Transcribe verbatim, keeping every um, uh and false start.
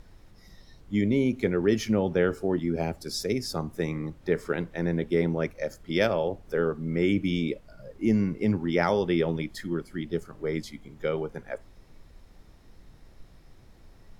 unique and original, therefore you have to say something different. And in a game like F P L, there may be, uh, in, in reality, only two or three different ways you can go with an F P L.